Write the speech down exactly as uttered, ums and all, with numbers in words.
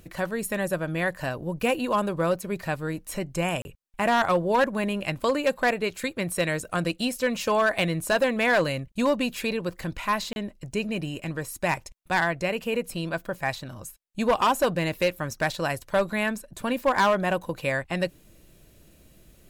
Recovery Centers of America will get you on the road to recovery today. At our award-winning and fully accredited treatment centers on the Eastern Shore and in Southern Maryland, you will be treated with compassion, dignity, and respect by our dedicated team of professionals. You will also benefit from specialized programs, twenty-four hour medical care, and the